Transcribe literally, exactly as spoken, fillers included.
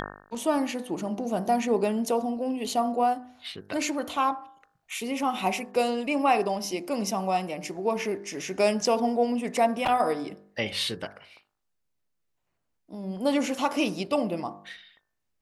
不算是组成部分，但是又跟交通工具相关，是的。那是不是它实际上还是跟另外一个东西更相关一点，只不过是只是跟交通工具沾边而已？哎，是的。嗯，那就是它可以移动，对吗？